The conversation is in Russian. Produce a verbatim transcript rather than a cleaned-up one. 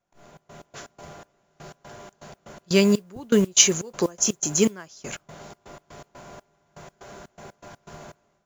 Я не буду ничего платить, иди нахер.